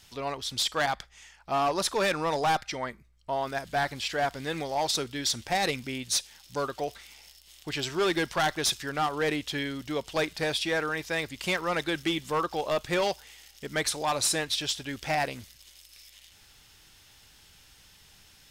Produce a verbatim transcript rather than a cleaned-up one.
on it with some scrap. Uh, let's go ahead and run a lap joint on that backing strap, and then we'll also do some padding beads vertical, which is really good practice if you're not ready to do a plate test yet or anything. If you can't run a good bead vertical uphill, it makes a lot of sense just to do padding.